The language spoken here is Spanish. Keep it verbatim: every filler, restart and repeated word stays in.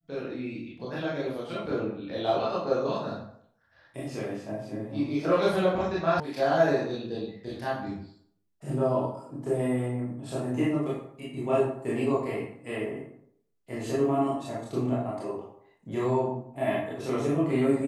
pero, y, y pones la calefacción, pero el, el agua no perdona. Eso es, así mismo. Y, y creo que fue la parte más complicada de- del, del, del cambio. Te lo, te, o sea, te entiendo, pero i- igual te digo que eh, el ser humano se acostumbra a todo. Yo, eh, se lo sé porque yo he